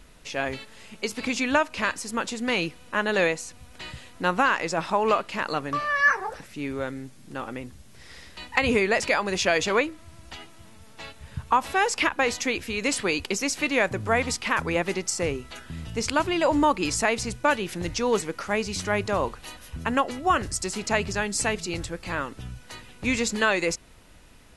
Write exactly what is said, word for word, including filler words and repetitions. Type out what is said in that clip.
show. It's because you love cats as much as me, Anna Lewis. Now that is a whole lot of cat loving, if you um, know what I mean. Anywho, let's get on with the show, shall we? Our first cat-based treat for you this week is this video of the bravest cat we ever did see. This lovely little Moggy saves his buddy from the jaws of a crazy stray dog, and not once does he take his own safety into account. You just know this